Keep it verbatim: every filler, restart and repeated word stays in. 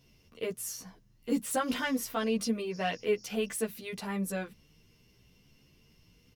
it's it's sometimes funny to me that it takes a few times of